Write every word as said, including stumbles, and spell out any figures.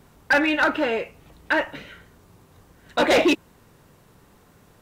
I mean, okay. I, okay, he